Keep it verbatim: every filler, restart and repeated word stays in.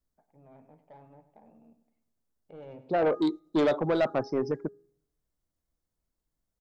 No, no está, no es tan... eh, Claro, y, y va como la paciencia que